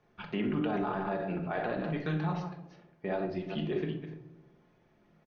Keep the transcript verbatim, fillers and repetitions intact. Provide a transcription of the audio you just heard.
Nachdem du deine Einheiten weiterentwickelt hast, werden sie viel effektiver.